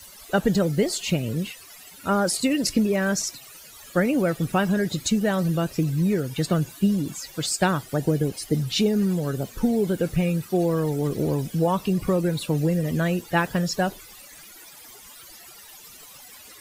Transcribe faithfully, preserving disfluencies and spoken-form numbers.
up until this change, uh, students can be asked for anywhere from five hundred to two thousand bucks a year just on fees for stuff, like whether it's the gym or the pool that they're paying for, or, or walking programs for women at night, that kind of stuff.